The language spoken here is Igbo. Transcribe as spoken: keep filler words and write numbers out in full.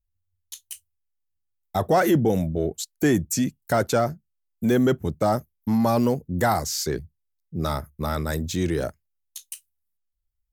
Akwa Ibom bụ steeti kacha na-emepụta mmanụ gaasị na na Naịjirịa.